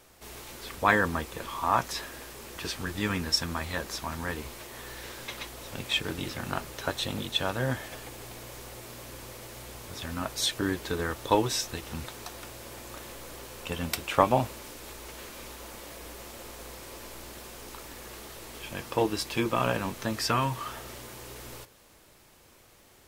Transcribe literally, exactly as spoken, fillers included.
This wire might get hot. Just reviewing this in my head so I'm ready. So make sure these are not touching each other. As they're not screwed to their posts, they can get into trouble. Should I pull this tube out? I don't think so.